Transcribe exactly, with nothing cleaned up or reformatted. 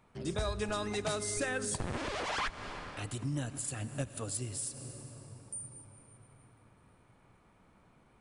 The Belgian omnibus says, I did not sign up for this.